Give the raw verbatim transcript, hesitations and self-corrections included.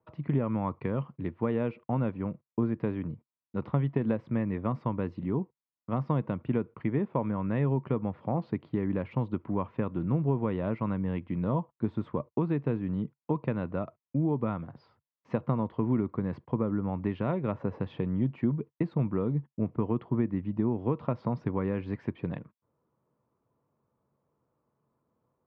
particulièrement à cœur les voyages en avion aux États-Unis. Notre invité de la semaine est Vincent Basilio. Vincent est un pilote privé formé en aéroclub en France et qui a eu la chance de pouvoir faire de nombreux voyages en Amérique du Nord, que ce soit aux États-Unis, au Canada ou aux Bahamas. Certains d'entre vous le connaissent probablement déjà grâce à sa chaîne YouTube et son blog où on peut retrouver des vidéos retraçant ses voyages exceptionnels.